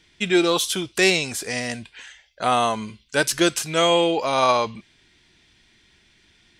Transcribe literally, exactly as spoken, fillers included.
You do those two things, and um, that's good to know. Um,